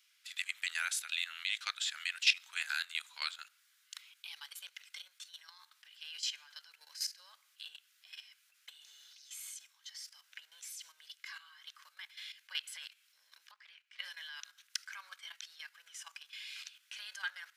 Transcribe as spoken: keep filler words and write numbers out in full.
ti devi impegnare a star lì, non mi ricordo se almeno cinque anni o cosa. Eh, ma ad esempio il Trentino, perché io ci vado ad agosto e è bellissimo, cioè sto benissimo, mi ricarico, a me, poi sai, un po' cre- credo nella cromoterapia, quindi so che credo, almeno